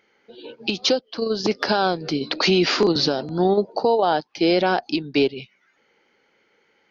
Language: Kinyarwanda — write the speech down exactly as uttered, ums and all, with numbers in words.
icyo tuzi kandi twifuza nuko watera imbere